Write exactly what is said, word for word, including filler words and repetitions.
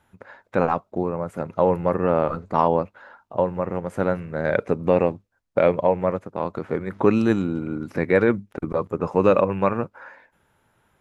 تلعب كورة مثلا، أول مرة تتعور، أول مرة مثلا آه، تتضرب، فاهم؟ أول مرة تتعاقب، فاهمني؟ كل التجارب بتبقى بتاخدها لأول مرة.